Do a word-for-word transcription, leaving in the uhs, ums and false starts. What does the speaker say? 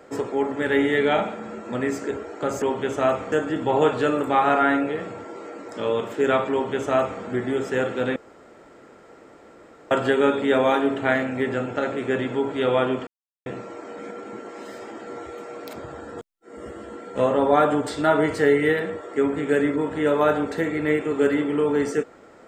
Support में रहिएगा मनीष कश्यप के साथ। सर जी बहुत जल्द बाहर आएंगे और फिर आप लोगों के साथ वीडियो शेयर करेंगे। हर जगह की आवाज़ उठाएंगे, जनता की, गरीबों की आवाज़ उठाएंगे और आवाज़ उठना भी चाहिए, क्योंकि गरीबों की आवाज़ उठेगी नहीं तो गरीब लोग ऐसे